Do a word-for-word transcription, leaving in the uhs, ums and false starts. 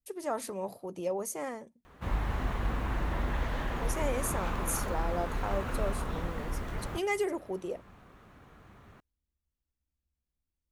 这个叫什么蝴蝶？我现在我现在也想不起来了，它叫什么名字？应该就是蝴蝶。